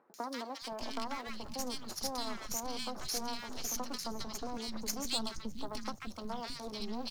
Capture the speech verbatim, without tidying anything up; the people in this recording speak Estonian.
andmeleke ega avalikest teenustest veovastu e-posti e-posti kasutamiseks loomüksed videomassist ja WhatsAppist on laialt levinud.